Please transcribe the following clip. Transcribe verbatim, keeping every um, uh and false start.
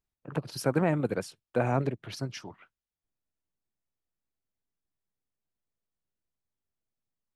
انت كنت بتستخدمها ايام مدرسه ده مية بالمية شور.